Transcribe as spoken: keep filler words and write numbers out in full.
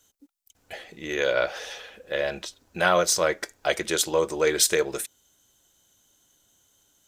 Yeah, and now it's like I could just load the latest Stable Diffusion